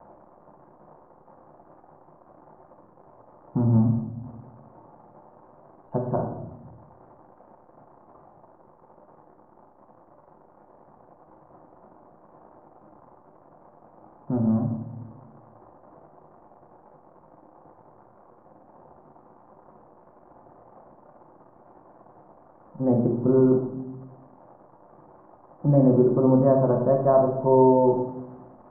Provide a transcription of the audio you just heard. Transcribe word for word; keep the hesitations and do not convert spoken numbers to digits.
हम्म। अच्छा। हम्म। नहीं बिल्कुल। नहीं नहीं बिल्कुल, मुझे ऐसा लगता है कि आप इसको